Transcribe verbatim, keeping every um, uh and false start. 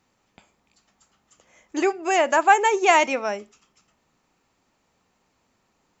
любэ давай наяривай